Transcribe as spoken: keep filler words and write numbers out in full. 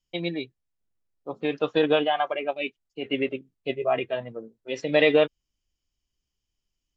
नहीं मिली तो फिर तो फिर घर जाना पड़ेगा भाई, खेती वेती खेती बाड़ी करनी पड़ेगी। वैसे मेरे घर